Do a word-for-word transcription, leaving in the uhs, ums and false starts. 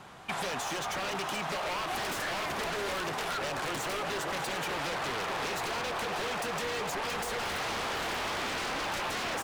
Defense just trying to keep the offense off the board and preserve this potential victory. He's got it complete to Diggs, right side.